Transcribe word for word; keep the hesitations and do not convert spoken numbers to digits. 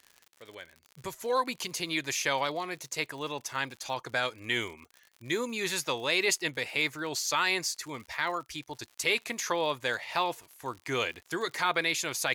for the women. Before we continue the show, I wanted to take a little time to talk about Noom. Noom uses the latest in behavioral science to empower people to take control of their health for good. Through a combination of psychology